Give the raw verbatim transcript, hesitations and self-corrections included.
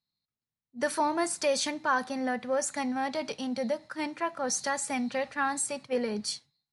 The former station parking lot was converted into the Contra Costa Centre Transit Village.